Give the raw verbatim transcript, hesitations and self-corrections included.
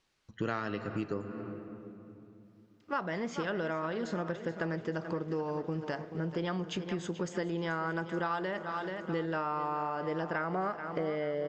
culturale, capito? Va bene, sì, allora io sono perfettamente d'accordo con te. Manteniamoci più su questa linea naturale della, della trama. E